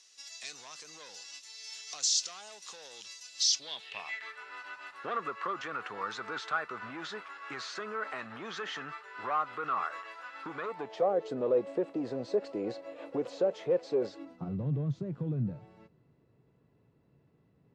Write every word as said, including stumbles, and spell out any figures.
and rock and roll, a style called swamp pop. One of the progenitors of this type of music is singer and musician Rod Bernard, who made the charts in the late fifties and sixties with such hits as Aldo Doce Colinda,